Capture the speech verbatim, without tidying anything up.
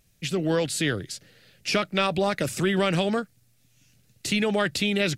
the World Series. Chuck Knobloch, a three-run homer. Tino Martinez